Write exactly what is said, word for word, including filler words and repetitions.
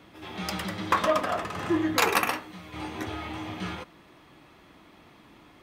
Jump now. Here you go.